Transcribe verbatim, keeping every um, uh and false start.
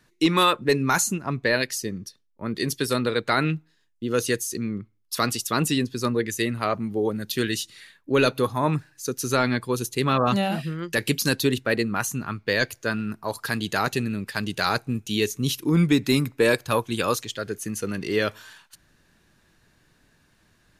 immer, wenn Massen am Berg sind und insbesondere dann, wie wir es jetzt im zwanzig zwanzig insbesondere gesehen haben, wo natürlich Urlaub daheim sozusagen ein großes Thema war. Ja. Mhm. Da gibt es natürlich bei den Massen am Berg dann auch Kandidatinnen und Kandidaten, die jetzt nicht unbedingt bergtauglich ausgestattet sind, sondern eher